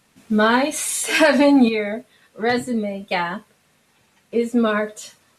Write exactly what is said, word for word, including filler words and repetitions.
My seven-year resume gap is marked